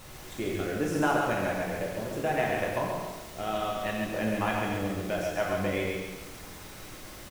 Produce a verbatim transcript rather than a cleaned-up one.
C eight hundred. This is not a plain magnetic headphone. It's a dynamic headphone, uh, and, and in my opinion, one of the best ever made.